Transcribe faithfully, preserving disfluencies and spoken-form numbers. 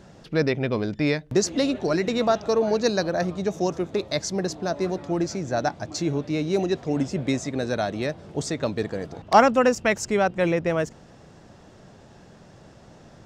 Display देखने को मिलती है। डिस्प्ले की क्वालिटी की बात करूं, मुझे लग रहा है कि जो फोर फिफ्टी एक्स में डिस्प्ले आती है वो थोड़ी सी ज़्यादा अच्छी होती है। ये मुझे थोड़ी सी बेसिक नज़र आ रही है उससे कंपेयर करें तो। और अब थोड़े स्पेक्स की बात कर लेते हैं।